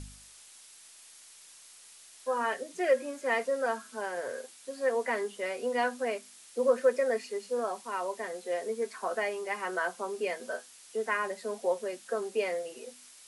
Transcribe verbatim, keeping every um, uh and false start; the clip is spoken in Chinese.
哇，那这个听起来真的很，就是我感觉应该会，如果说真的实施的话，我感觉那些朝代应该还蛮方便的，就是大家的生活会更便利。